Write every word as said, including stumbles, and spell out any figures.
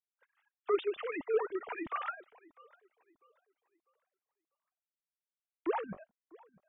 verses twenty-four to twenty-five.